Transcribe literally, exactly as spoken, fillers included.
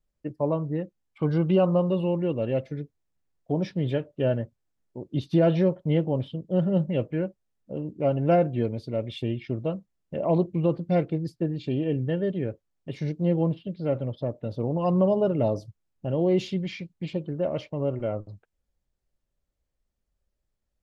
falan diye çocuğu bir yandan da zorluyorlar. Ya çocuk konuşmayacak yani. O ihtiyacı yok. Niye konuşsun? Ihı yapıyor. E, Yani ver diyor mesela bir şeyi şuradan. E, alıp uzatıp herkes istediği şeyi eline veriyor. E, çocuk niye konuşsun ki zaten o saatten sonra? Onu anlamaları lazım. Yani o eşiği bir, şek- bir şekilde aşmaları lazım.